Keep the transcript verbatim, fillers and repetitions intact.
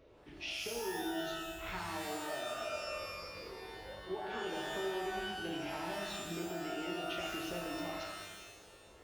shows how uh, what kind of authority that he has. Remember the end of chapter seven talks